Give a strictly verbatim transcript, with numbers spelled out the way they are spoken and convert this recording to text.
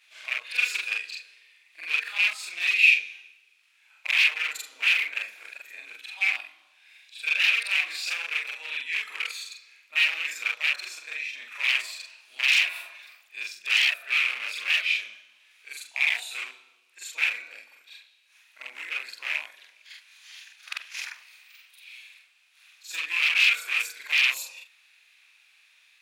participate in the consummation of the Lord's wedding banquet at the end of time, so that every time we celebrate the Holy Eucharist, not only is it a participation in Christ's life, his death, burial, and resurrection, it's also his wedding banquet, and we are his bride. Saint Peter knows this because